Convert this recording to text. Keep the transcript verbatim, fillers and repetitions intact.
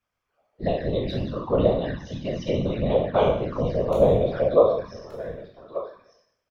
La televisión surcoreana sigue siendo en gran parte conservadora y respetuosa.